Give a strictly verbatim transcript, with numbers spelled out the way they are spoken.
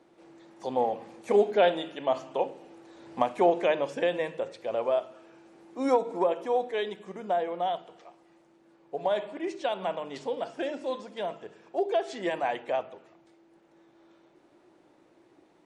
その教会に行きますと、まあ、教会の青年たちからは、右翼は教会に来るなよなとか、お前クリスチャンなのにそんな戦争好きなんておかしいやないかとか、